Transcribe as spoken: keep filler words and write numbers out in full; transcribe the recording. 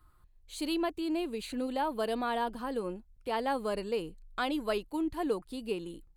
श्रीमतीने विष्णूला वरमाळा घालून त्याला वरले आणि वैकुंठलोकी गेली.